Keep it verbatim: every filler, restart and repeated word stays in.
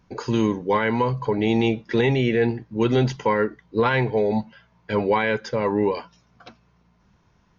include Waima, Konini, Glen Eden, Woodlands Park, Langholm, and Waiatarua.